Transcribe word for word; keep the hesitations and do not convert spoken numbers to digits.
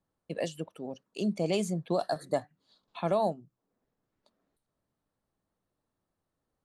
يبقاش دكتور. انت لازم توقف ده، حرام.